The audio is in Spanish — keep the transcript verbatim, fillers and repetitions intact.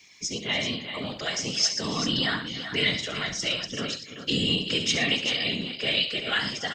Sí, traen como toda esa historia de nuestros ancestros y qué chévere que, que, que todas estas